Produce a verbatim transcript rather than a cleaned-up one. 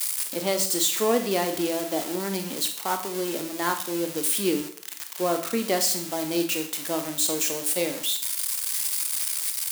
It has destroyed the idea that learning is properly a monopoly of the few, who are predestined by nature to govern social affairs.